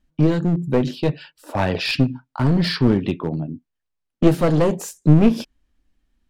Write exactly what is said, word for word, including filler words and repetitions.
irgendwelche falschen Anschuldigungen. Ihr verletzt mich